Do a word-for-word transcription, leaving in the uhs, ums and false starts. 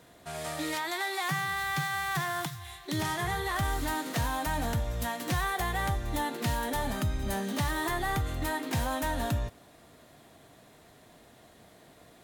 La la la la, la la la la la la la la la la la la la la la la la la la la.